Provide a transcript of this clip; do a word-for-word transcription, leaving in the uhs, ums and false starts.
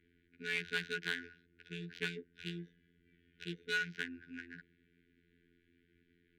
ไม่ค่อยเข้าใจคือคือคือคือความฝันทำไมนะ